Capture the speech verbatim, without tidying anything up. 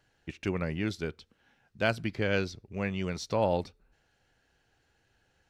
H two when I used it. That's because when you installed